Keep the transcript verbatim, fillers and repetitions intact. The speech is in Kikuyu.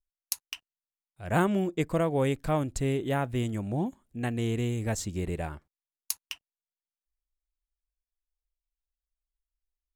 Lamu ĩkoragwo ĩ kaunti ya thĩ nyũmũ na nĩ ĩrĩ gacigĩrĩra.